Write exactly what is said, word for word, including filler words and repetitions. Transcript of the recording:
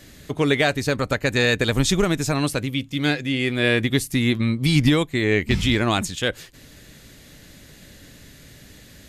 collegati, sempre attaccati ai telefoni, sicuramente saranno stati vittime di, di questi video che, che girano, anzi c'è